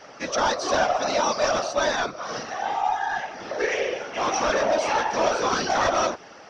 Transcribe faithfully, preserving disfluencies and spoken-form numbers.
He tried set for the Alabama Slam. Goes right into the clothesline. Turbo